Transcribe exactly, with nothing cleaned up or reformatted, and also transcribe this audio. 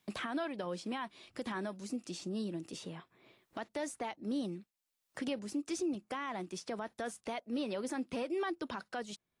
단어를 넣으시면 그 단어 무슨 뜻이니? 이런 뜻이에요. What does that mean? 그게 무슨 뜻입니까? 라는 뜻이죠. What does that mean? 여기선 that만 또 바꿔주시